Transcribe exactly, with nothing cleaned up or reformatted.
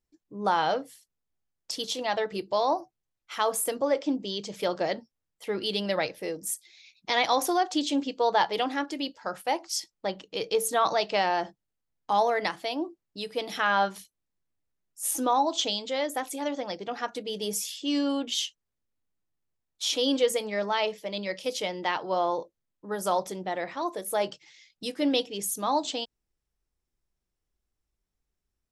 love teaching other people how simple it can be to feel good through eating the right foods. And I also love teaching people that they don't have to be perfect. Like it, it's not like a all or nothing. You can have small changes. That's the other thing. Like they don't have to be these huge changes in your life and in your kitchen that will result in better health. It's like you can make these small changes